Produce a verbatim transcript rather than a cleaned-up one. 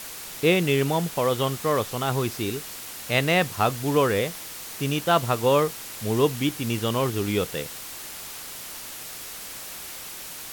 এই নিৰ্মম ষড়যন্ত্ৰ ৰচনা হৈছিল এনে ভাগবোৰৰে তিনিটা ভাগৰ মুৰব্বী তিনিজনৰ জৰিয়তে